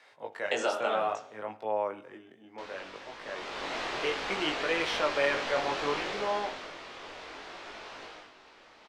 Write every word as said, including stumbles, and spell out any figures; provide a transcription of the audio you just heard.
Ok, questo era, era un po' il, il, il modello. Ok. E quindi Brescia, Bergamo, Torino.